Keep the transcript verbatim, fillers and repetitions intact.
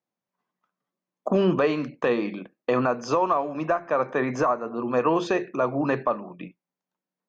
Coon Vane Tail è una zona umida caratterizzata da numerose lagune e paludi.